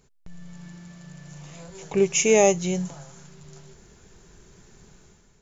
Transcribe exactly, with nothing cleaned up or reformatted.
включи один